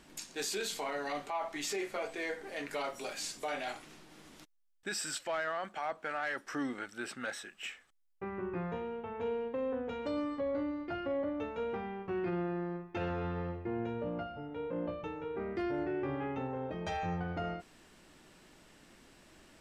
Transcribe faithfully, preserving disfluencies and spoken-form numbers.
This is Fire on Pop. Be safe out there, and God bless. Bye now. This is Fire on Pop, and I approve of this message.